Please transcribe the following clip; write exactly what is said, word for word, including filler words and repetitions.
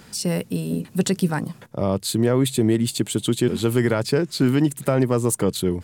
i wyczekiwania. A czy miałyście, mieliście przeczucie, że wygracie, czy wynik totalnie was zaskoczył?